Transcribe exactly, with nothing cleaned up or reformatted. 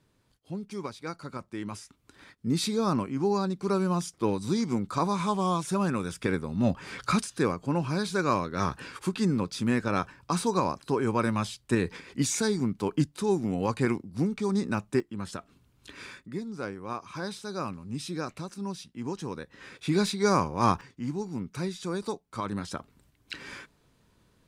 本宮橋がかかっています。西側の揖保川に比べますと随分川幅は狭いのですけれども、かつてはこの林田川が付近の地名から阿蘇川と呼ばれまして、一切郡と一等郡を分ける郡境になっていました。現在は林田川の西が辰野市揖保町で、東側は揖保郡太子町へと変わりました。